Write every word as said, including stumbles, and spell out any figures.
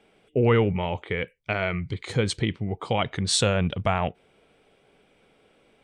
oil market um, because people were quite concerned about